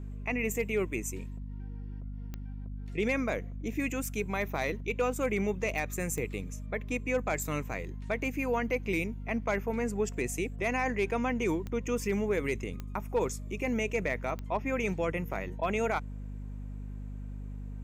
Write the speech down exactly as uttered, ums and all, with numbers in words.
and reset your P C. Remember, if you choose keep my file, it also remove the apps and settings, but keep your personal file. But if you want a clean and performance boost P C, then I'll recommend you to choose remove everything. Of course, you can make a backup of your important file on your